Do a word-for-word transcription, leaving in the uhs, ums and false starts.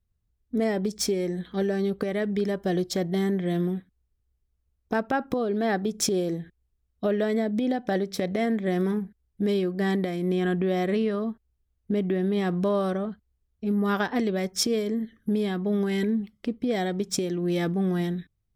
Me abicel olonyo kwede abila pa lucaden remo. Papa Paul me abicel olonyo abila pa lucaden remo me Uganda i nino dwe aryo me dwe me aboro i mwaka alip acel mia abungwen ki pyera abicel wiye abungwen.